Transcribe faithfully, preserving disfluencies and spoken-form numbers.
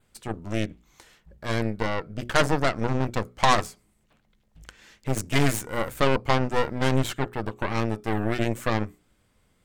to bleed. And uh, because of that moment of pause, his gaze uh, fell upon the manuscript of the Quran that they were reading from,